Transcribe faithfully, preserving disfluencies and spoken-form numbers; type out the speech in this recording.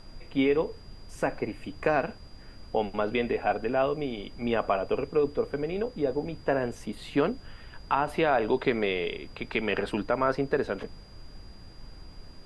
quiero sacrificar, o más bien dejar de lado mi, mi aparato reproductor femenino y hago mi transición hacia algo que me, que, que me resulta más interesante.